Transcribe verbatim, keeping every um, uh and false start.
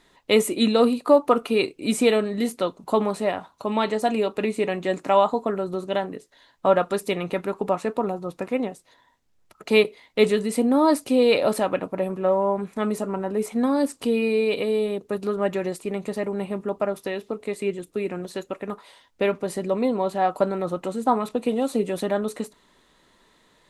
Es ilógico porque hicieron, listo, como sea, como haya salido, pero hicieron ya el trabajo con los dos grandes. Ahora pues tienen que preocuparse por las dos pequeñas. Porque ellos dicen, no, es que, o sea, bueno, por ejemplo, a mis hermanas le dicen, no, es que eh, pues los mayores tienen que ser un ejemplo para ustedes porque si ellos pudieron, ustedes, ¿por qué no? Pero pues es lo mismo, o sea, cuando nosotros estábamos pequeños, ellos eran los que